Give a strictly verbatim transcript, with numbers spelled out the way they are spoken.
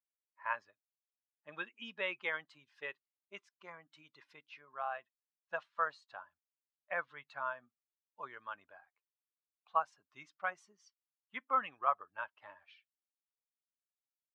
has it. And with eBay Guaranteed Fit, it's guaranteed to fit your ride the first time, every time, or your money back. Plus, at these prices, you're burning rubber, not cash.